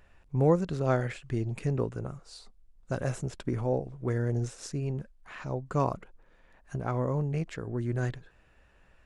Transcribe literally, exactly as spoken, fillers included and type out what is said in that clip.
More the desire should be enkindled in us, that essence to behold, wherein is seen how God and our own nature were united.